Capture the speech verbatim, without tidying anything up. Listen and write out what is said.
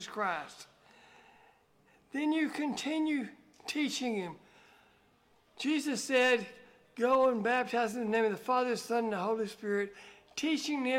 Christ. Then you continue teaching him. Jesus said, go and baptize in the name of the Father, the Son, and the Holy Spirit, teaching them